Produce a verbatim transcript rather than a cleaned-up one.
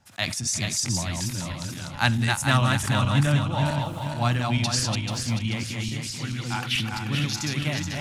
Exorcist license, and it's now like, well, you know what? Why don't we just like do the H A S? What do we actually do? What do we just do it again?